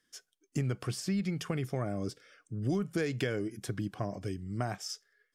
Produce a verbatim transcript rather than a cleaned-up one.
in the preceding twenty-four hours, would they go to be part of a mass